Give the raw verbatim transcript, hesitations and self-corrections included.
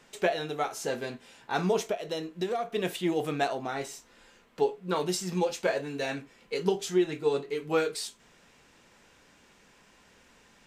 better than the Rat seven, and much better than, there have been a few other Metal Mice, but no, this is much better than them. It looks really good, it works